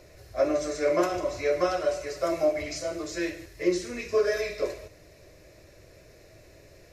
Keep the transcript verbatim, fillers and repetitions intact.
a nuestros hermanos y hermanas que están movilizándose en su único delito,